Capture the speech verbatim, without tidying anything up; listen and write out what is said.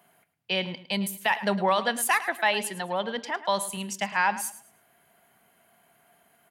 in in fa- the world of sacrifice, in the world of the temple, seems to have